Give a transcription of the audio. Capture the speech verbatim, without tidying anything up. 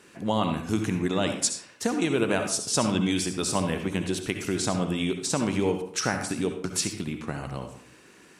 one who can relate. Tell me a bit about some of the music that's on there, if we can just pick through some of the some of your tracks that you're particularly proud of.